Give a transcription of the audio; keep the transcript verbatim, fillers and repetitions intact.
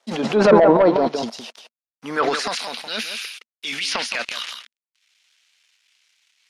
de deux amendements identiques, numéro cent trente-neuf et huit cent quatre.